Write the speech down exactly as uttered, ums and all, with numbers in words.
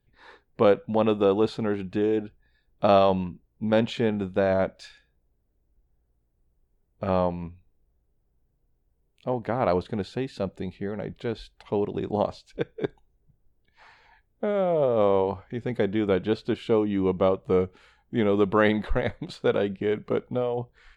but one of the listeners did um, mention that. Um, oh God, I was going to say something here and I just totally lost it. Oh, you think I do that just to show you about the, you know, the brain cramps that I get, but no,